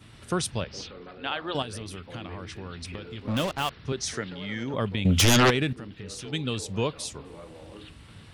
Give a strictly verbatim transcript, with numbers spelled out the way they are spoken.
first place. Now, I realize those are kind of harsh words, but if no outputs from you are being generated from consuming those books or